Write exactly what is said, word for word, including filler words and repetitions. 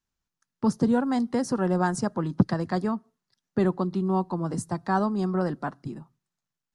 Posteriormente, su relevancia política decayó, pero continuó como destacado miembro del partido.